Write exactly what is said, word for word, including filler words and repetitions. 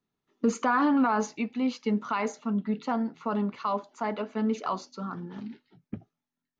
Bis dahin war es üblich, den Preis von Gütern vor dem Kauf zeitaufwendig auszuhandeln.